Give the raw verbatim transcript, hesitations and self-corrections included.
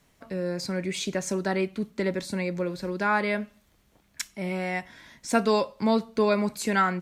eh, sono riuscita a salutare tutte le persone che volevo salutare. È stato molto emozionante